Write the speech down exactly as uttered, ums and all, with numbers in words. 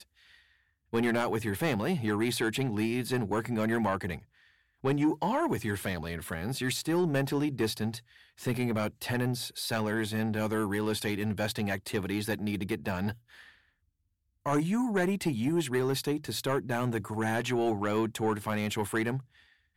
When you're not with your family, you're researching leads and working on your marketing. When you are with your family and friends, you're still mentally distant, thinking about tenants, sellers, and other real estate investing activities that need to get done. Are you ready to use real estate to start down the gradual road toward financial freedom?